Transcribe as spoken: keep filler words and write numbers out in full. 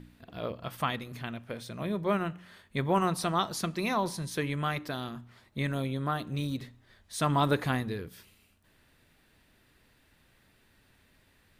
a, a fighting kind of person, or you're born on you're born on some something else, and so you might uh, you know you might need some other kind of